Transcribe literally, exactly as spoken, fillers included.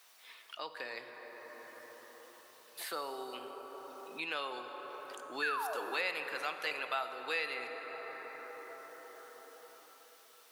Okay. So, you know, with the wedding, because I'm thinking about the wedding,